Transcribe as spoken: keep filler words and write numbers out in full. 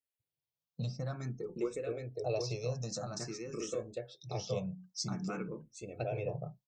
ligeramente opuesto ligeramente a las ideas de Jean-Jacques Rousseau, a quien, sin embargo, sin embargo, admiraba.